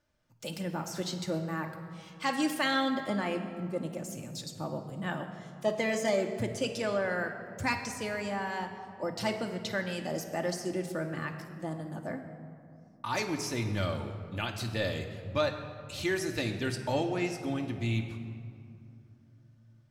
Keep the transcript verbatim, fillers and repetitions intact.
Thinking about switching to a Mac. Have you found, and I'm going to guess the answer is probably no, that there's a particular practice area or type of attorney that is better suited for a Mac than another? I would say no, not today. But here's the thing, there's always going to be